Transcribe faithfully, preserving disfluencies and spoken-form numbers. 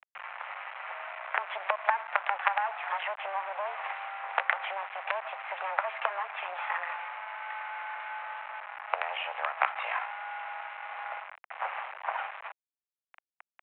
Quand tu te déplaces pour ton travail, tu rajoutes une heure ou deux. Et quand tu m'as quitté, tu te souviens brusquement que tu as une femme. Mais je dois partir.